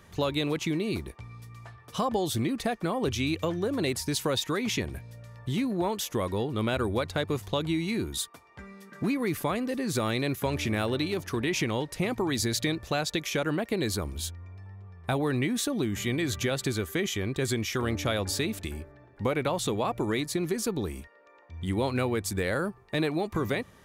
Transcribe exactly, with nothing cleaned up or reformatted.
Plug in what you need. Hubble's new technology eliminates this frustration. You won't struggle no matter what type of plug you use. We refined the design and functionality of traditional tamper-resistant plastic shutter mechanisms. Our new solution is just as efficient as ensuring child safety, but it also operates invisibly. You won't know it's there, and it won't prevent